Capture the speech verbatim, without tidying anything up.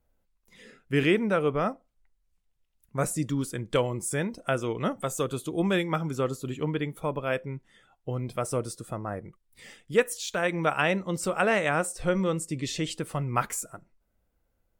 Wir reden darüber, was die Do's and Don'ts sind. Also, ne, was solltest du unbedingt machen, wie solltest du dich unbedingt vorbereiten und was solltest du vermeiden. Jetzt steigen wir ein und zuallererst hören wir uns die Geschichte von Max an.